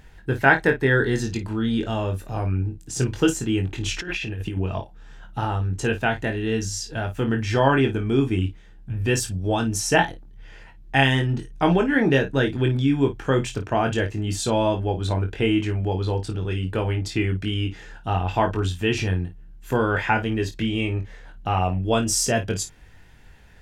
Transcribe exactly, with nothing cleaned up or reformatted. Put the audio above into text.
The fact that there is a degree of um, simplicity and constriction, if you will, um, to the fact that it is, uh, for the majority of the movie, this one set. And I'm wondering that, like, when you approached the project and you saw what was on the page and what was ultimately going to be uh, Harper's vision for having this being um, one set, but